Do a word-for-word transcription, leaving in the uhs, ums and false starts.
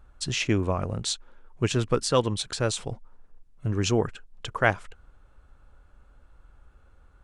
eschew violence, which is but seldom successful, and resort to craft.